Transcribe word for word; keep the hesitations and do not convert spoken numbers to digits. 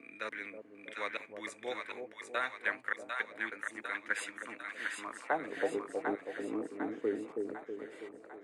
Да, блин, вода будет Бога, да, прям красиво, прям красиво, красиво.